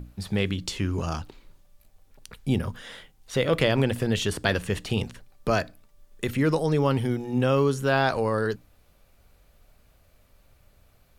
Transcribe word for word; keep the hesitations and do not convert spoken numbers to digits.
is maybe to, uh, you know, say, okay, I'm going to finish this by the fifteenth. But if you're the only one who knows that, or